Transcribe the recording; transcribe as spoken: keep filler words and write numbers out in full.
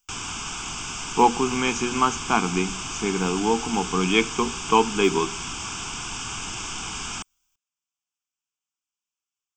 Pocos meses más tarde, se graduó como proyecto Top Label.